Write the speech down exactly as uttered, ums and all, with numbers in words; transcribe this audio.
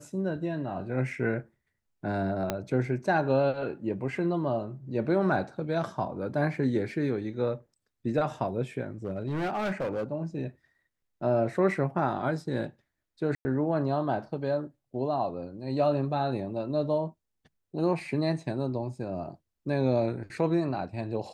新的电脑就是，呃，就是价格也不是那么，也不用买特别好的，但是也是有一个比较好的选择，因为二手的东西，呃，说实话，而且就是如果你要买特别古老的那幺零八零的，那都那都十年前的东西了，那个说不定哪天就